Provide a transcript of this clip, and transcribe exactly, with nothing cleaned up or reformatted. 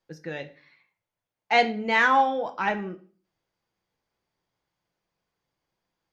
was good. And now I'm